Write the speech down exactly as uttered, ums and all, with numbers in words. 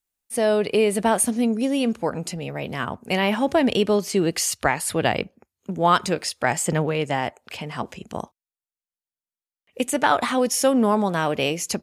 episode is about something really important to me right now, and I hope I'm able to express what I want to express in a way that can help people. It's about how it's so normal nowadays to